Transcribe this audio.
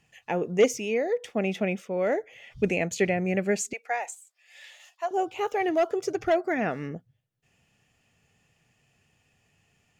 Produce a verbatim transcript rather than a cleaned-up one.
out this year, twenty twenty-four, with the Amsterdam University Press. Hello, Catherine, and welcome to the program.